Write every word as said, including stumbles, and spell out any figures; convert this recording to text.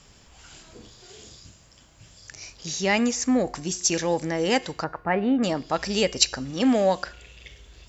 я не смог ввести ровно эту как по линиям по клеточкам не мог